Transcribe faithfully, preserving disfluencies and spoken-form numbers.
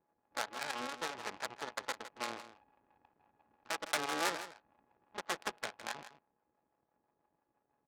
ก่อนหน้านี้ก็ยังเห็นทำตัวปกติดีใครจะไปรู้ล่ะไม่เคยคิดแบบนั้น